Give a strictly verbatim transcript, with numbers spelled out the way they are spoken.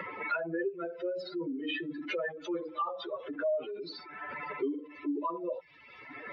And then my first mission to try and point out to Afrikaners who, who on the